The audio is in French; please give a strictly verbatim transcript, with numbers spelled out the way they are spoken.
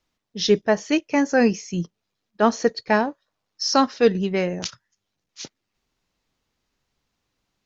J'ai passé quinze ans ici, dans cette cave, sans feu l'hiver.